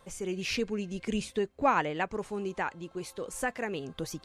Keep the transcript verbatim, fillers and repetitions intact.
Essere discepoli di Cristo è quale? La profondità di questo sacramento si